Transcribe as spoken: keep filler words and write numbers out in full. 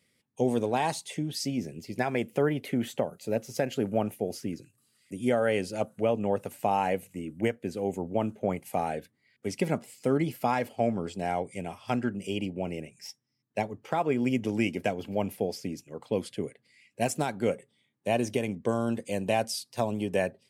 Over the last two seasons, he's now made thirty-two starts, so that's essentially one full season. The E R A is up well north of five. The whip is over one point five. But he's given up thirty-five homers now in one hundred eighty-one innings. That would probably lead the league if that was one full season or close to it. That's not good. That is getting burned, and that's telling you that